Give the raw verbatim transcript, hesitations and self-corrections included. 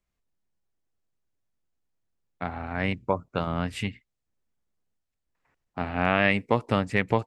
Ah, é importante. Ah, é importante, é importante.